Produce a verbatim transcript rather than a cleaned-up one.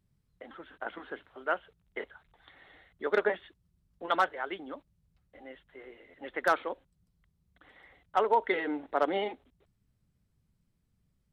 en sus, a sus espaldas ETA. Yo creo que es una más de aliño, en este, en este caso, algo que para mí